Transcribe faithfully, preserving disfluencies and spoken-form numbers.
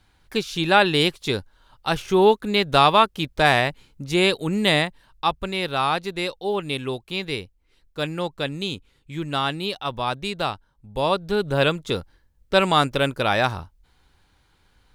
इक शिलालेख च, अशोक ने दा‌ह्‌वा कीता ऐ जे उ'न्नै अपने राज दे होरनें लोकें दे कन्नोकन्नी यूनानी अबादी दा बौद्ध धर्म च धर्मांतरण कराया हा।